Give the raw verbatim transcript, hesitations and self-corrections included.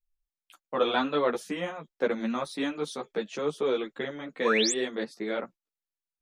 Orlando García terminó siendo sospechoso del crimen que debía investigar.